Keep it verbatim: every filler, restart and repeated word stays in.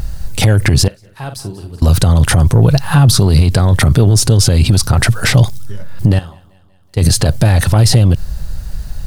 characters that absolutely would love Donald Trump or would absolutely hate Donald Trump, it will still say he was controversial. Yeah. Now, take a step back. If I say I'm a